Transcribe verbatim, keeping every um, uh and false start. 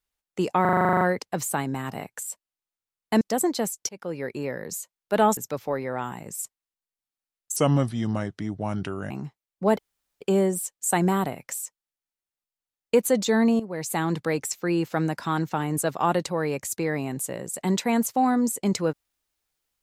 The art of cymatics. And doesn't just tickle your ears, but also before your eyes. Some of you might be wondering, what is cymatics? It's a journey where sound breaks free from the confines of auditory experiences and transforms into a